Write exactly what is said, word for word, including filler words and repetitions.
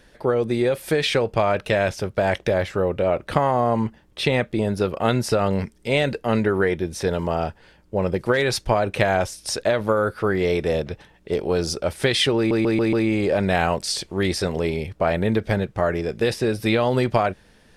Row, the official podcast of back dash row dot com, champions of unsung and underrated cinema, one of the greatest podcasts ever created. It was officially announced recently by an independent party that this is the only pod